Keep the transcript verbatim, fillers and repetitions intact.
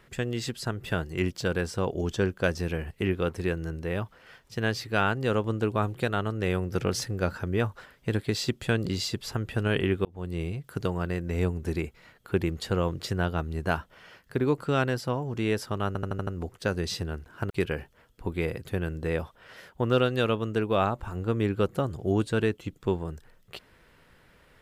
편이십삼 편 일 절에서 오 절까지를 읽어드렸는데요. 지난 시간 여러분들과 함께 나눈 내용들을 생각하며 이렇게 시편 이십삼 편을 읽어보니 그동안의 내용들이 그림처럼 지나갑니다. 그리고 그 안에서 우리의 선한 목자 되시는 하나님을 보게 되는데요. 오늘은 여러분들과 방금 읽었던 오 절의 뒷부분